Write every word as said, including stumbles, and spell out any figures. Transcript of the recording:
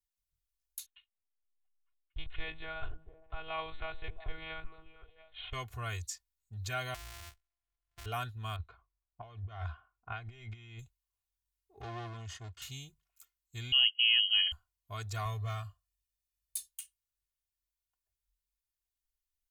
Ikeja, Alausa Secretariat, ShopRite, Jaga, Landmark, Ogba, Agege, Owonshoki, Ilé, Ọjà Ọba.